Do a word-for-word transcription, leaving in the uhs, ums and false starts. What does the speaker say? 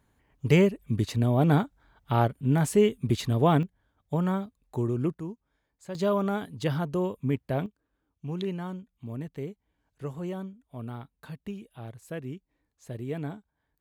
ᱰᱷᱮᱨ ᱵᱤᱪᱷᱱᱟᱹᱣᱟᱱᱟᱜ ᱟᱨ ᱱᱟᱥᱮ ᱵᱤᱪᱷᱱᱟᱹᱣᱟᱱ, ᱚᱱᱟ ᱠᱩᱲᱩᱞᱩᱴᱩ ᱥᱟᱡᱟᱣᱱᱟ ᱡᱟᱦᱟᱸ ᱫᱚ ᱢᱤᱫᱴᱟᱝ ᱢᱩᱞᱤᱱᱟᱱ ᱢᱚᱱᱮᱛᱮ ᱨᱚᱦᱚᱭᱟᱱ, ᱚᱱᱟ ᱠᱷᱟᱹᱴᱤ ᱟᱨ ᱥᱟᱹᱨᱤ ᱥᱟᱹᱨᱤᱭᱟᱱᱟᱜ